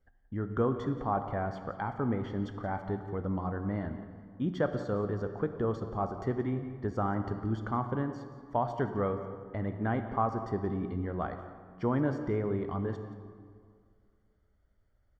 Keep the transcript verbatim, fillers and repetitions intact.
your go-to podcast for affirmations crafted for the modern man. Each episode is a quick dose of positivity designed to boost confidence, foster growth, and ignite positivity in your life. Join us daily on this